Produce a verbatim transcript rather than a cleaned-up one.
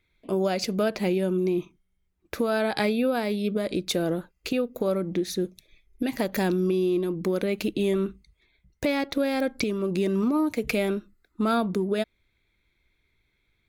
Owaco bot ayom ni, twara ayua ayiba i coto ki okuto ducu me kaka mino bute ki in. Pe atwero timo gin mo keken ma obi wek